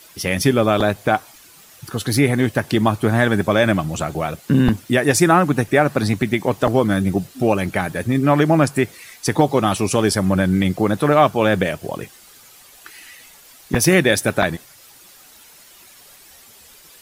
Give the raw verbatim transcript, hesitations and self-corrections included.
Siihen sillä lailla, että koska siihen yhtäkkiä mahtuu ihan helvetin paljon enemmän musaa kuin L P. Mm. Ja, ja siinä aina kun tehtiin L P, niin siinä piti ottaa huomioon niin kuin puolen käänteet. Niin ne oli monesti, se kokonaisuus oli semmoinen, niin kuin, että oli A-puoli ja B-puoli. Ja C D:stä tätä ei